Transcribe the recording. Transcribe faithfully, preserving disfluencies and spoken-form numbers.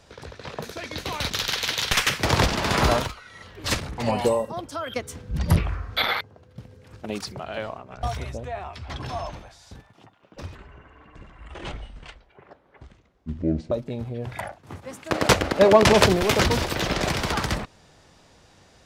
Oh my god. On target. I need some ammo. Target's down. Marvelous. Fighting here. Hey, one close to me. What the fuck?